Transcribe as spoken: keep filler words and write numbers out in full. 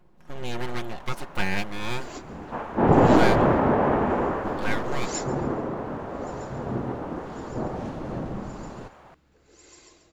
พรุ่งนี้เป็นวันหยุดราชการนะแล้วด้วย